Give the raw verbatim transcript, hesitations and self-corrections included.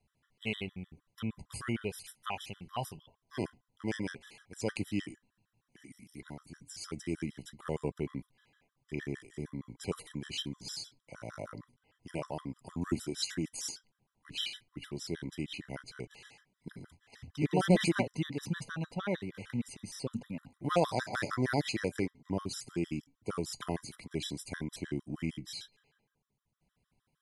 in the crudest fashion possible. Huh. It's like if you, you know, it's a idea that you can grow up in, in, in tough conditions, um, you know, on, on ruthless streets, which, which will soon teach you how to, you know. Do you dismiss that, do you dismiss that entirely, or can you see something else? Well, I, I, I mean, actually, I think mostly those kinds of conditions tend to lead